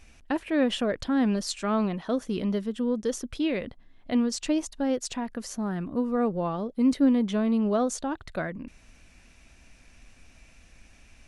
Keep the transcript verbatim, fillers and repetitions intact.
After a short time, the strong and healthy individual disappeared, and was traced by its track of slime over a wall into an adjoining well-stocked garden.